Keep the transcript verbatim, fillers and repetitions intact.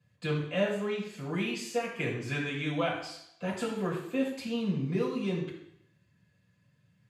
to every three seconds in the U S. That's over fifteen million people.